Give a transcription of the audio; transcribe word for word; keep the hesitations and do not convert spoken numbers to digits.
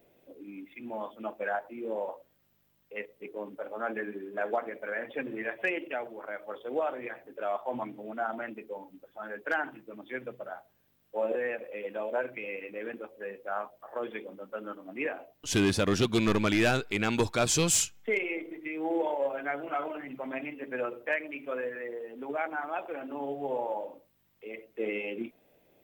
hicimos un operativo este, con personal de la Guardia de Prevención desde la fecha, hubo refuerzo de guardias, se trabajó mancomunadamente con personal del tránsito, ¿no es cierto?, para poder eh, lograr que el evento se desarrolle con total normalidad. ¿Se desarrolló con normalidad en ambos casos? Sí, sí, sí, hubo en algunos, algunos inconvenientes, pero técnicos de, de lugar nada más, pero no hubo este